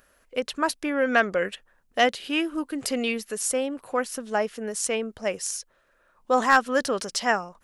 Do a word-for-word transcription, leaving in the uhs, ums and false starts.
It must be remembered that he who continues the same course of life in the same place will have little to tell